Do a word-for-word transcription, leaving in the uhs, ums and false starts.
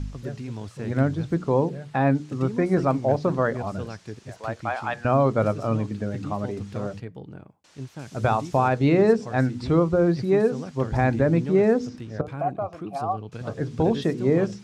of the yeah. demo setting. You know, just be cool. Yeah. And the, the thing is, I'm also very honest. Yeah, like I, I know that I've only been doing comedy for now. In fact, about five years, and two of those years were pandemic years. So that doesn't count. It's bullshit years.